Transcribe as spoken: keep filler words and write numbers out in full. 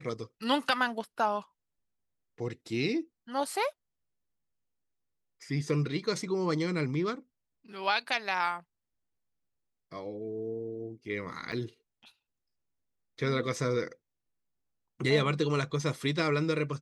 rato. Nunca me han gustado. ¿Por qué? No sé. Sí, son ricos así como bañados en almíbar. Guácala. Oh, qué mal. ¿Qué otra cosa? Y ahí, aparte, como las cosas fritas, hablando de